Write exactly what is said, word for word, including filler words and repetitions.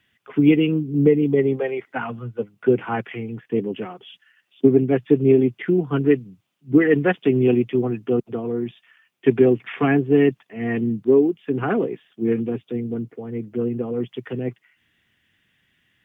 creating many, many, many thousands of good, high-paying, stable jobs. So we've invested nearly two hundred, we're investing nearly two hundred billion dollars to build transit and roads and highways. We're investing one point eight billion dollars to connect